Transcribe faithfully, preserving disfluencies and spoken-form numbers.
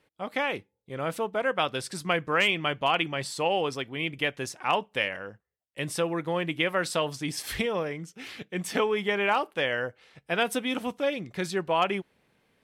okay, you know, I feel better about this because my brain, my body, my soul is like, we need to get this out there. And so we're going to give ourselves these feelings until we get it out there. And that's a beautiful thing because your body